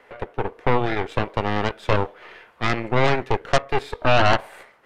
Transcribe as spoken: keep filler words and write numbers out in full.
to put a pulley or something on it. So I'm going to cut this off